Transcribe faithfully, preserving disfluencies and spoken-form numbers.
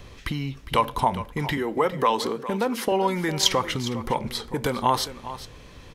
p dot com into your web browser and then following the instructions and prompts. It then asks